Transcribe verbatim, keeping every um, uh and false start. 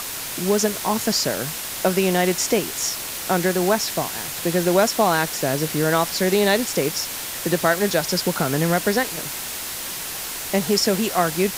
was an officer of the United States under the Westfall Act, because the Westfall Act says if you're an officer of the United States, the Department of Justice will come in and represent you. And he, so he argued